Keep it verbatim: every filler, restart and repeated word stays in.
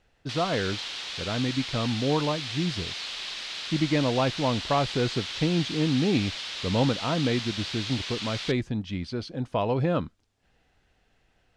desires that I may become more like Jesus. He began a lifelong process of change in me the moment I made the decision to put my faith in Jesus and follow him.